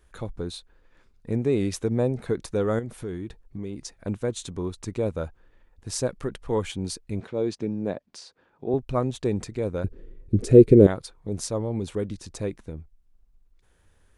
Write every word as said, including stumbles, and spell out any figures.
coppers. In these the men cooked their own food, meat and vegetables together, the separate portions enclosed in nets, all plunged in together and taken out when someone was ready to take them.